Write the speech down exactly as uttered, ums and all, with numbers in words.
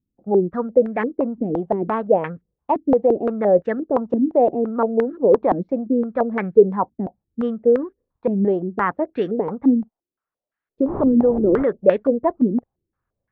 Nguồn thông tin đáng tin cậy và đa dạng. ép pê vê en chấm com chấm vn mong muốn hỗ trợ sinh viên trong hành trình học tập, nghiên cứu, rèn luyện và phát triển bản thân. Chúng tôi luôn nỗ lực để cung cấp những